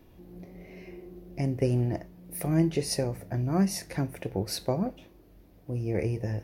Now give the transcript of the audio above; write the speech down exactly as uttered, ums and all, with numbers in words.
And then find yourself a nice comfortable spot where you're either